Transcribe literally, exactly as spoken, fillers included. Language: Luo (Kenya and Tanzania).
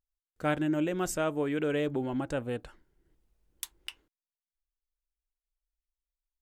Kar neno lee ma Tsavo yudore e boma ma Taveta.